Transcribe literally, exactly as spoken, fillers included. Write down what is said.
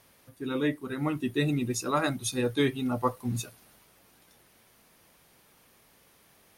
üle lõigu remondi tehnilise lahenduse ja töö hinna pakkumise.